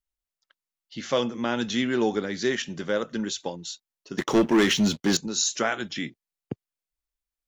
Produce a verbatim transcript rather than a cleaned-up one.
He found that managerial organization developed in response to the corporation's business strategy.